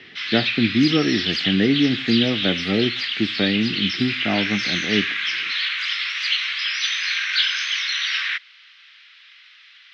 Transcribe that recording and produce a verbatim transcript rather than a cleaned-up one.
Justin Bieber is a Canadian singer that rose to fame in two thousand eight.